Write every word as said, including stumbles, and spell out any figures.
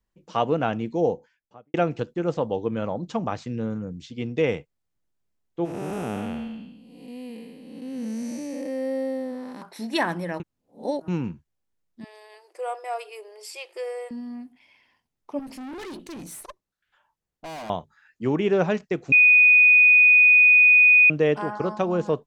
밥은 아니고 밥이랑 곁들여서 먹으면 엄청 맛있는 음식인데 또 아, 국이 아니라고? 음, 음, 그러면 이 음식은 그럼 국물이 있긴 있어? 어, 요리를 할 때 국인데 또 그렇다고 아, 해서